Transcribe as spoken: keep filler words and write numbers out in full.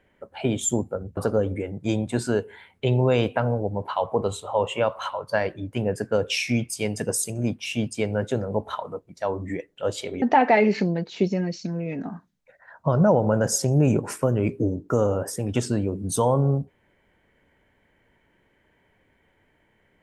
配速等这个原因，就是因为当我们跑步的时候，需要跑在一定的这个区间，这个心率区间呢，就能够跑得比较远，而且那大概是什么区间的心率呢？哦，那我们的心率有分为五个心率，就是有 zone